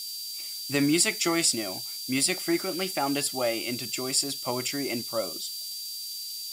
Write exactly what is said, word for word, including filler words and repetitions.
The music Joyce knew, music frequently found its way into Joyce's poetry and prose.